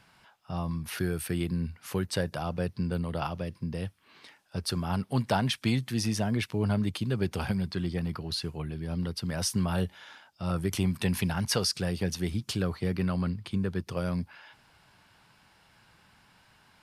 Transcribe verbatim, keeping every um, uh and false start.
ähm, für, für jeden Vollzeitarbeitenden oder Arbeitende äh, zu machen. Und dann spielt, wie Sie es angesprochen haben, die Kinderbetreuung natürlich eine große Rolle. Wir haben da zum ersten Mal äh, wirklich den Finanzausgleich als Vehikel auch hergenommen, Kinderbetreuung